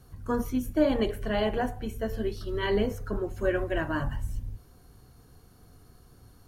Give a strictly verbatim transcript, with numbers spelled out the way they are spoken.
Consiste en extraer las pistas originales como fueron grabadas.